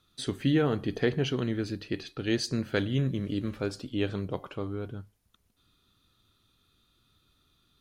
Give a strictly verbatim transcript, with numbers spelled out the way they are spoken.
Sophia und die Technische Universität Dresden verliehen ihm ebenfalls die Ehrendoktorwürde.